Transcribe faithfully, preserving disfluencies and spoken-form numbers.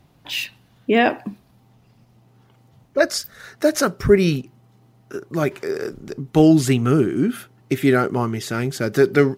Yep. That's that's a pretty like uh, ballsy move, if you don't mind me saying so. The the